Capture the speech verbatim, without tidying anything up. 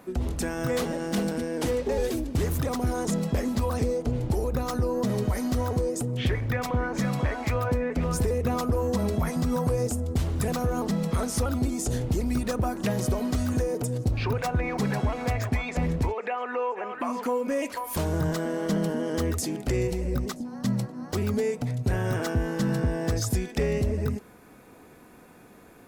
Lift them hands, bend your head, go down low and wind your waist. Shake them hands, bend your head, stay down low and wind your waist. Turn around, hands on knees, give me the back dance, don't be late. Shoulder lean with the one leg squeeze, go down low and bounce. We gon' make fun today, we make nice today.